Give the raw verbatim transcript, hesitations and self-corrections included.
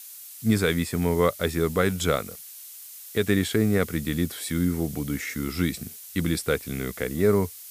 независимого Азербайджана. Это решение определит всю его будущую жизнь и блистательную карьеру